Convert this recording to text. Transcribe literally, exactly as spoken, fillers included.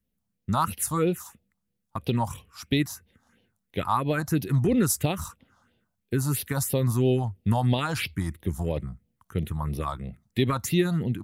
nach zwölf habt ihr noch spät gearbeitet. Im Bundestag ist es gestern so normal spät geworden, könnte man sagen. Debattieren und